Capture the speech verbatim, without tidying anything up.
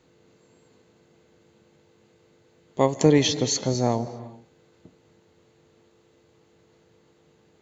повтори что сказал